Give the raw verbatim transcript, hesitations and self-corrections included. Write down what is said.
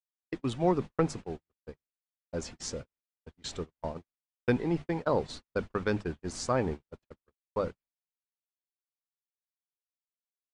It was more the principle of the thing, as he said, that he stood upon, than anything else that prevented his signing a temperance pledge.